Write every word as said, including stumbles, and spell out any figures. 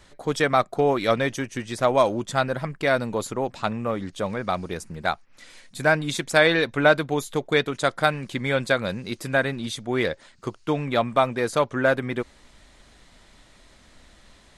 코제마코 연해주 주지사와 우찬을 함께하는 것으로 방러 일정을 마무리했습니다. 지난 이십사일 블라드보스토크에 도착한 김 위원장은 이튿날인 이십오일 극동 연방대에서 블라드미르